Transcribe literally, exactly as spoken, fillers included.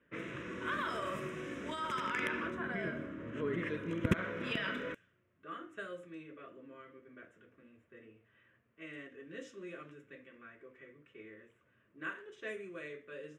Oh, well, are y'all gonna try to... Oh, he just moved out? Yeah. Dawn tells me about Lamar moving back to the Queen City. And initially, I'm just thinking like, okay, who cares? Not in a shady way, but it's